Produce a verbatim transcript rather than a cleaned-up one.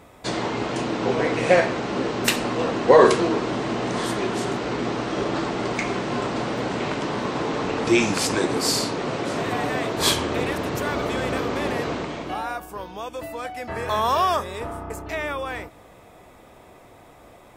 Go make it happen. Word. These niggas. Live from motherfucking business. Uh-huh. It's Airway.